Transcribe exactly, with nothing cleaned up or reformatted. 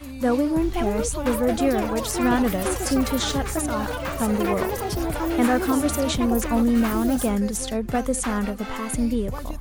Though we were in Paris, the verdure which surrounded us seemed to shut us off from the world, and our conversation was only now and again disturbed by the sound of a passing vehicle.